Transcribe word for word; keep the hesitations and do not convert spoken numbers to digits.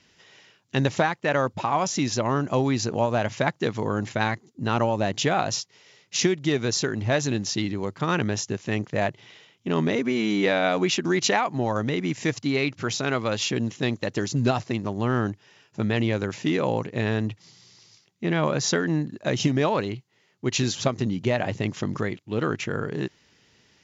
And the fact that our policies aren't always all that effective, or in fact, not all that just, should give a certain hesitancy to economists to think that, you know, maybe uh, we should reach out more. Maybe fifty-eight percent of us shouldn't think that there's nothing to learn from any other field. And, you know, a certain uh, humility, which is something you get, I think, from great literature, it,